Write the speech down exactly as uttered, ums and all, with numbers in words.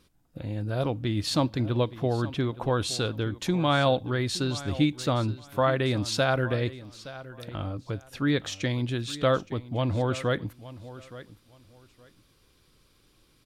And that'll be something to look forward to. Of course, uh, there are two-mile races. The heats on Friday and Saturday uh, with three exchanges. Start with one horse right in